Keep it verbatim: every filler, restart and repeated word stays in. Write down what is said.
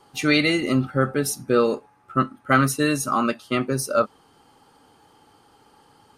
Situated in purpose-built premises on the campus of